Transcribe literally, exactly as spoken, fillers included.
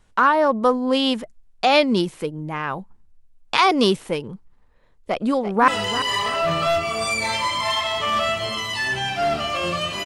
I'll believe anything now. Anything. That you'll write.